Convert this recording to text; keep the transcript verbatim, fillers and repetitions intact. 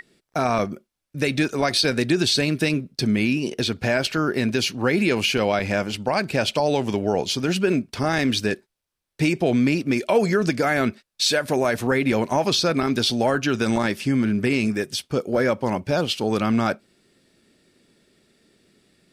um, they do, like I said, they do the same thing to me as a pastor. And this radio show I have is broadcast all over the world. So there's been times that people meet me. Oh, you're the guy on Set for Life Radio. And all of a sudden I'm this larger than life human being that's put way up on a pedestal that I'm not